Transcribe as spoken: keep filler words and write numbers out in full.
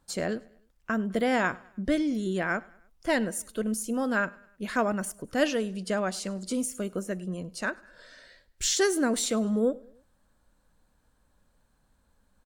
Andrea Bellia, ten, z którym Simona jechała na skuterze i widziała się w dzień swojego zaginięcia, przyznał się mu,